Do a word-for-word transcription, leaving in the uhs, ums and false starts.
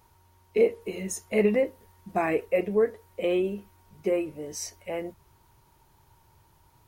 It is edited by Edward A. Davis and